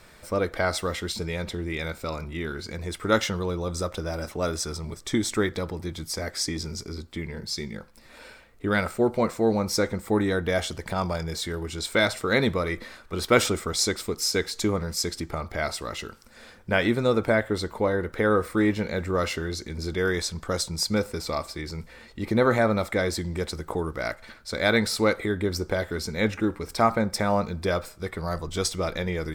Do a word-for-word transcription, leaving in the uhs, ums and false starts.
athletic pass rushers to enter the N F L in years, and his production really lives up to that athleticism with two straight double-digit sack seasons as a junior and senior. He ran a four point four one second forty-yard dash at the Combine this year, which is fast for anybody, but especially for a six foot six, two hundred sixty pound pass rusher. Now, even though the Packers acquired a pair of free agent edge rushers in Za'Darius and Preston Smith this offseason, you can never have enough guys who can get to the quarterback. So adding Sweat here gives the Packers an edge group with top-end talent and depth that can rival just about any other